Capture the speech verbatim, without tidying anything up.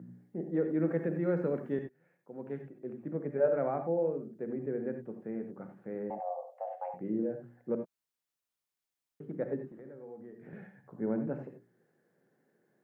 Yo, yo nunca he entendido eso porque como que el tipo que te da trabajo te permite vender tu té, tu café, tu pilla. Los chilenos como que, como que maldita sea.